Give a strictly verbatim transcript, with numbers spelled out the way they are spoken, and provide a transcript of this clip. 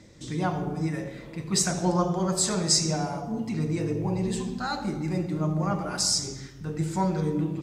Speriamo, come dire, che questa collaborazione sia utile, dia dei buoni risultati e diventi una buona prassi da diffondere in tutto